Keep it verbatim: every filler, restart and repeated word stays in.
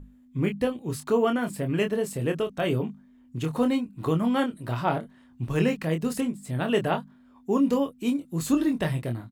ᱢᱤᱫᱴᱟᱝ ᱩᱥᱠᱟᱹᱣᱟᱱᱟᱜ ᱥᱮᱢᱞᱮᱫ ᱨᱮ ᱥᱮᱞᱮᱫᱚᱜ ᱛᱟᱭᱚᱢ ᱡᱚᱠᱷᱚᱱ ᱤᱧ ᱜᱚᱱᱚᱝᱟᱱ ᱜᱟᱦᱟᱨ ᱵᱷᱟᱹᱞᱟᱹᱭ ᱠᱟᱹᱭᱫᱩᱥ ᱤᱧ ᱥᱮᱬᱟ ᱞᱮᱫᱟ ᱩᱱᱫᱚ ᱤᱧ ᱩᱥᱩᱞ ᱨᱤᱧ ᱛᱟᱦᱮᱸ ᱠᱟᱱᱟ ᱾